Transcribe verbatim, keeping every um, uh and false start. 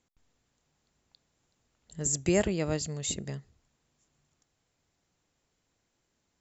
сбер я возьму себе